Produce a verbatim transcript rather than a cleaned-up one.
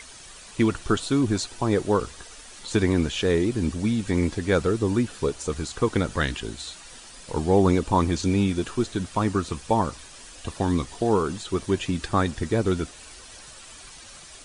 He would pursue his quiet work, sitting in the shade and weaving together the leaflets of his coconut branches, or rolling upon his knee the twisted fibers of bark to form the cords with which he tied together the